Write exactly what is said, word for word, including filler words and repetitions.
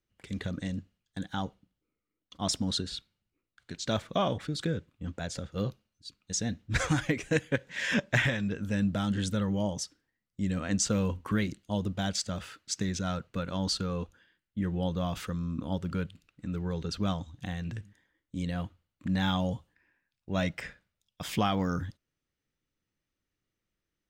can come in and out. Osmosis. Good stuff. Oh, feels good. You know, bad stuff. Oh, it's, it's in. Like, and then boundaries that are walls, you know, and so great. All the bad stuff stays out, but also you're walled off from all the good in the world as well. And, you know, now like a flower